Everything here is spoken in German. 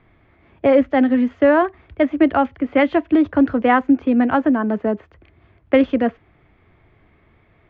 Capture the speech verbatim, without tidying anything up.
Er ist ein Regisseur, der sich mit oft gesellschaftlich kontroversen Themen auseinandersetzt, welche das